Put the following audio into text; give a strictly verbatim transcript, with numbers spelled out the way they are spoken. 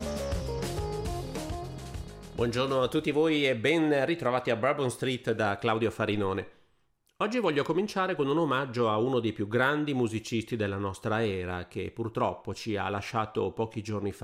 Buongiorno a tutti voi e ben ritrovati a Bourbon Street da Claudio Farinone. Oggi voglio cominciare con un omaggio a uno dei più grandi musicisti della nostra era, che purtroppo ci ha lasciato pochi giorni fa.